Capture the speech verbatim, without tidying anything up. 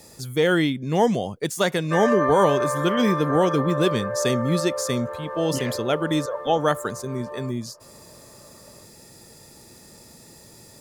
It's very normal. It's like a normal world. It's literally the world that we live in. Same music, same people, same yeah. celebrities, all referenced in these in these